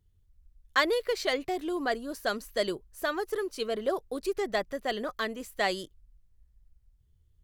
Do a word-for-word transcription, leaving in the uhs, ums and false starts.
అనేక షెల్టర్లు మరియు సంస్థలు సంవత్సరం చివరిలో ఉచిత దత్తతలను అందిస్తాయి.